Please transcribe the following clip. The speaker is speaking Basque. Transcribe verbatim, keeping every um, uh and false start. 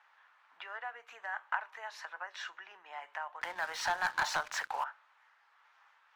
Joera beti da artea zerbait sublimea eta gorena bezala azaltzekoa.